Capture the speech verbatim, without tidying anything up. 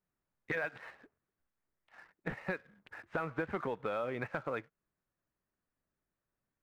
Yeah, that sounds difficult though, you know, like